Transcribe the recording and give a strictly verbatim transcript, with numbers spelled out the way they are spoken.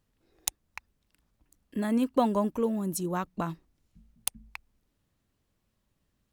Na nikpɔngɔ nkloŋ wɔnji wakpa.